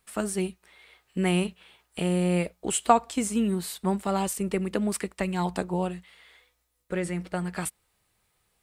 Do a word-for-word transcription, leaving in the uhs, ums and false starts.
fazer, né? É, os toquezinhos, vamos falar assim, tem muita música que tá em alta agora, por exemplo, da Ana Castela.